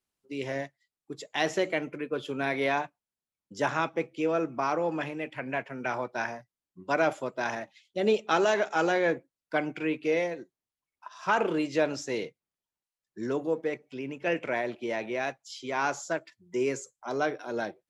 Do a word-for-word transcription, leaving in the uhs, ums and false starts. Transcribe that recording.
होती है, कुछ ऐसे कंट्री को चुना गया जहां पे केवल बारह महीने ठंडा ठंडा होता है, बर्फ होता है। यानी अलग अलग कंट्री के हर रीजन से लोगों पे क्लिनिकल ट्रायल किया गया। छियासठ देश अलग अलग